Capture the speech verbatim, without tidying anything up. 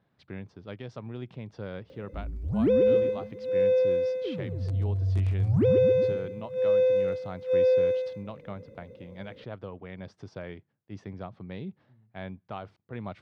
experiences. I guess I'm really keen to hear about what early life experiences shaped your decision to not go into neuroscience research, to not go into banking, and actually have the awareness to say these things aren't for me, and dive pretty much